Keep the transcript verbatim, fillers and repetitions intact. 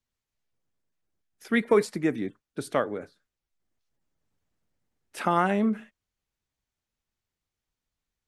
Three quotes to give you to start with. Time